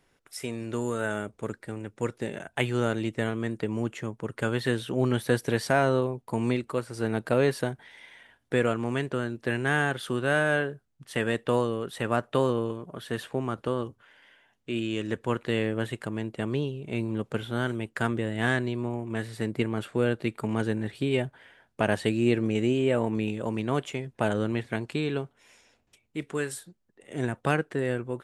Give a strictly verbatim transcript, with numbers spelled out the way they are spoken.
Sin duda, porque un deporte ayuda literalmente mucho, porque a veces uno está estresado con mil cosas en la cabeza, pero al momento de entrenar, sudar, se ve todo, se va todo, o se esfuma todo. Y el deporte básicamente a mí, en lo personal, me cambia de ánimo, me hace sentir más fuerte y con más energía para seguir mi día o mi, o mi noche, para dormir tranquilo. Y pues en la parte del boxeo,